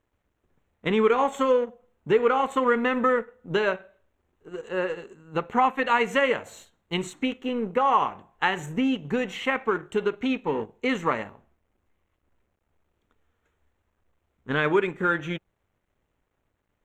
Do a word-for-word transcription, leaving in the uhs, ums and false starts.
And he would also, they would also remember the, uh, the prophet Isaiah in speaking God as the good shepherd to the people, Israel. And I would encourage you